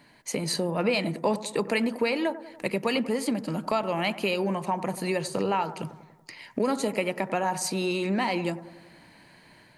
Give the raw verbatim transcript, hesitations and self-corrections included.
senso, va bene, o, o prendi quello, perché poi le imprese si mettono d'accordo, non è che uno fa un prezzo diverso dall'altro. Uno cerca di accaparrarsi il meglio.